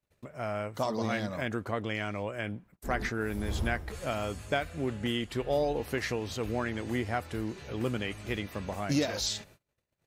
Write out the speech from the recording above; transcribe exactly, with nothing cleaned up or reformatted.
uh, behind Andrew Cogliano and fracture in his neck. Uh, that would be to all officials a warning that we have to eliminate hitting from behind. Yes. So,